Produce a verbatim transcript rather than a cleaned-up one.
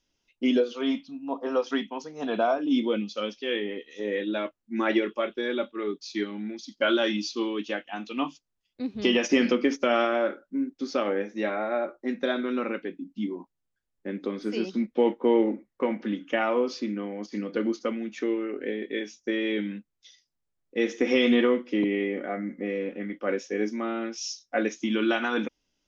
y los ritmos, los ritmos en general, y bueno, sabes que eh, la mayor parte de la producción musical la hizo Jack Antonoff, que Ujú. ya siento que está, mm, tú sabes, ya entrando en lo repetitivo. Entonces es Sí, un poco complicado si no, si no te gusta mucho eh, este, este género que a- eh, en mi parecer es más al estilo Lana del Rey.